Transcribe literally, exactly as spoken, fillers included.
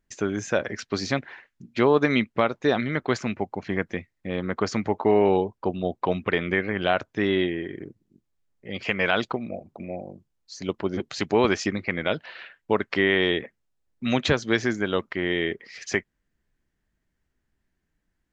de esa exposición. Yo de mi parte, a mí me cuesta un poco, fíjate, eh, me cuesta un poco como comprender el arte en general, como, como si lo puedo, si puedo decir en general, porque muchas veces de lo que se